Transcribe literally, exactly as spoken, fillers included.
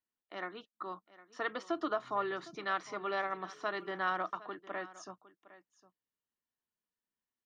Era ricco. Sarebbe stato da folle ostinarsi a voler ammassare denaro a quel prezzo.